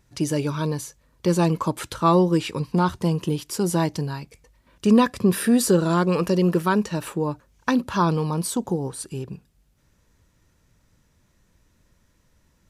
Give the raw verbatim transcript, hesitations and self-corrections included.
dieser Johannes, der seinen Kopf traurig und nachdenklich zur Seite neigt. Die nackten Füße ragen unter dem Gewand hervor, ein paar Nummern zu groß eben.